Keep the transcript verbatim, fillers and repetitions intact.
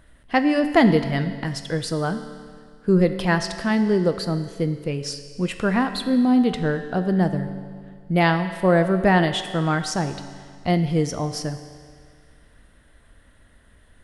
"Have you offended him?" asked Ursula, who had cast kindly looks on the thin face, which perhaps reminded her of another, now forever banished from our sight, and his also.